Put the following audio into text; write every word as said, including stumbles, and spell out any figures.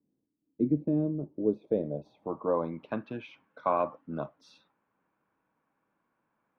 Igutham was famous for growing Kentish cob nuts.